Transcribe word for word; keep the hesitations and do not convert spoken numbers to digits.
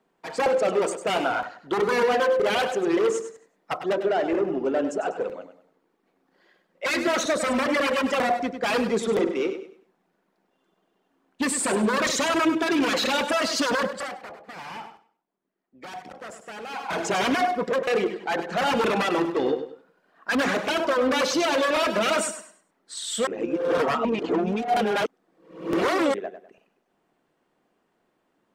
प्रचार चालू असताना दुर्दैवाने त्याच वेळेस आपल्याकडे आलेलं मुघलांचं आक्रमण. एक गोष्ट संभाजीराजांच्या बाबतीत कायम दिसून येते की संघर्षानंतर यशाचा शेवटचा टप्पा गाठत असताना अचानक कुठेतरी अडथळा निर्माण होतो आणि हातातोंडाशी आलेला घास घेऊन